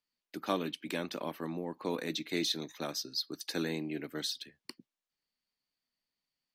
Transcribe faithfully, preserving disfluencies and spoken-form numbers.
The college began to offer more co-educational classes with Tulane University.